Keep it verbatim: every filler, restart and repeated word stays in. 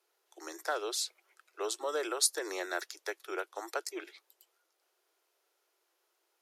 comentados, los modelos tenían arquitectura compatible.